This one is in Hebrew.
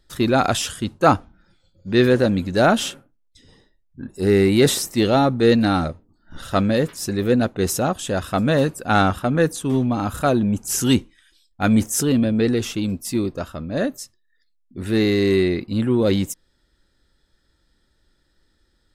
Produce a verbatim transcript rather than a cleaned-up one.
תחילה השחיטה בבית המקדש, יש סתירה בין החמץ לבין הפסח, שהחמץ, החמץ הוא מאכל מצרי. המצרים הם אלה שהמציאו את החמץ, ואילו היצ...